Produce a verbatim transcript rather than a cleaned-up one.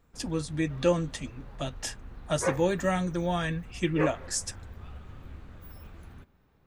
It was a bit daunting, but as the boy drank the wine, he relaxed.